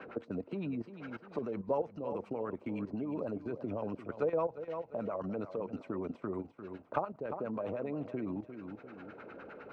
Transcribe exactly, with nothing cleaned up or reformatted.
in the Keys, so they both know the Florida Keys, new and existing homes for sale, and are Minnesotan through and through. Contact them by heading to